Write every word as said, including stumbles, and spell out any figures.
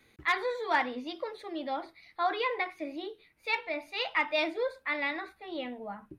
Els usuaris i consumidors haurien d'exigir sempre ser atesos en la nostra llengua.